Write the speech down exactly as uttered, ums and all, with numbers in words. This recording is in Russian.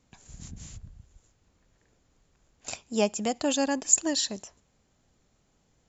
я тебя тоже рада слышать